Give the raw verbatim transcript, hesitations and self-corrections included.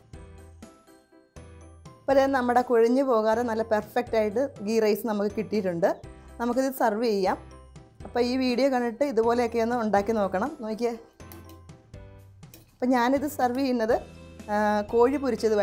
അപ്പോൾ നമ്മുടെ കുഴഞ്ഞു പോകാതെ നല്ല പെർഫെക്റ്റ് ആയിട്ട് ഗീ റൈസ് നമുക്ക് കിട്ടിയിട്ടുണ്ട്. നമുക്കിത് സർവ് ചെയ്യാം. അപ്പോൾ ഈ വീഡിയോ കണ്ടിട്ട് ഇതുപോലെയൊക്കെ ഒന്ന് ഉണ്ടാക്കി നോക്കണം. നോക്കിയേ. അപ്പോൾ ഞാനിത് സർവ് ചെയ്യുന്നത് കോഴി പൊരിച്ചത്